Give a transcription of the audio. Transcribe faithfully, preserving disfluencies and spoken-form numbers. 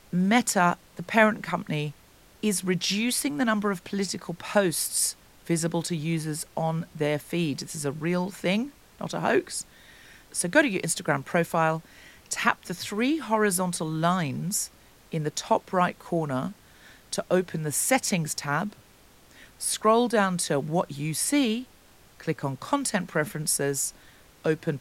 Meta, the parent company, is reducing the number of political posts visible to users on their feed. This is a real thing, not a hoax. So go to your Instagram profile, tap the three horizontal lines in the top right corner to open the Settings tab, scroll down to What You See, click on Content Preferences, open